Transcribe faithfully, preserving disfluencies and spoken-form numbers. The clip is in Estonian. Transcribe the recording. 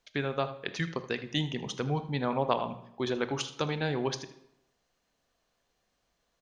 pidada, et hüpoteegi tingimuste muutmine on odavam kui selle kustutamine ja uuesti